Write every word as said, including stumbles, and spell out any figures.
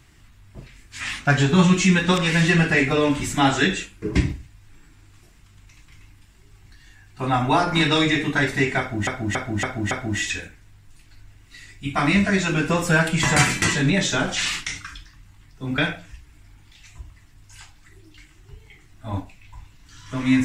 Także dorzucimy to, nie będziemy tej golonki smażyć. To nam ładnie dojdzie tutaj w tej kapuście. kapuście. I pamiętaj, żeby to co jakiś czas przemieszać. Tomkę? O. To między